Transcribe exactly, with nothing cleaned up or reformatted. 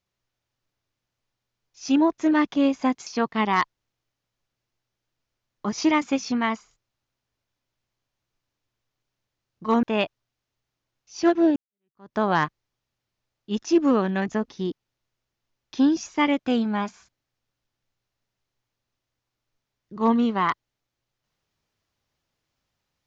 下妻警察署からお知らせします。ごで処分することは一部を除き禁止されています。ゴミは